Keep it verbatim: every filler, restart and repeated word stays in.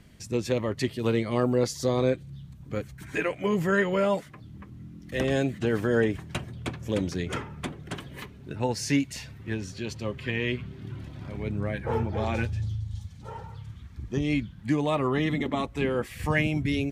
This does have articulating armrests on it, but they don't move very well, and they're very flimsy. The whole seat is just okay. I wouldn't write home about it. They do a lot of raving about their frame being